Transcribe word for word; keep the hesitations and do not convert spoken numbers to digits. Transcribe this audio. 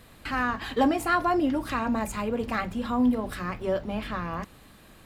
ค่ะแล้วไม่ทราบว่ามีลูกค้ามาใช้บริการที่ห้องโยคะเยอะไหมคะ